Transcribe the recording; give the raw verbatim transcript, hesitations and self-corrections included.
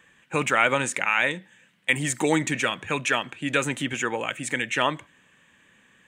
He'll drive on his guy, and he's going to jump. He'll jump. He doesn't keep his dribble alive. He's going to jump.